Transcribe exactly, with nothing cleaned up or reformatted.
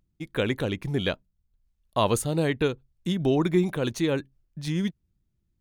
ഈ കളി കളിക്കുന്നില്ല. അവസാനായിട്ട് ഈ ബോഡ് ഗെയിം കളിച്ചയാൾ ജീവി